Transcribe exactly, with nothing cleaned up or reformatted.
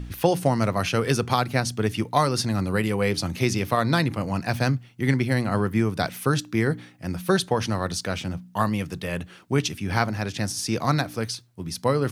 full format of our show is a podcast, but if you are listening on the radio waves on K Z F R ninety point one F M, you're going to be hearing our review of that first beer and the first portion of our discussion of Army of the Dead, which, if you haven't had a chance to see on Netflix, will be spoiler